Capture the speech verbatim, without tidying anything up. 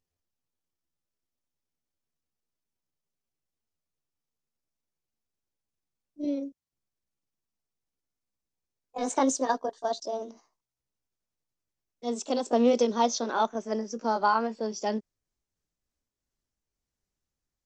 Mhm. Ja, das kann ich mir auch gut vorstellen. Also, ich kenne das bei mir mit dem Hals schon auch, dass wenn es super warm ist, dass ich dann